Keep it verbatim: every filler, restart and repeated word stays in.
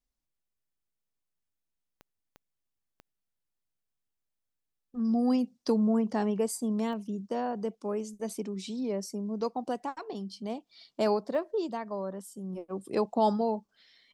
Muito, muito amiga, assim, minha vida depois da cirurgia, assim, mudou completamente, né, é outra vida agora, assim, eu eu como